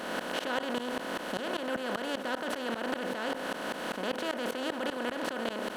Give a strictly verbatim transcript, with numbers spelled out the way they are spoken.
ஷாலினி, ஏன் என்னுடைய வரியை தாக்கல் செய்ய மறந்துவிட்டாய்? நேற்று அதை செய்யும்படி உன்னிடம் சொன்னேன்.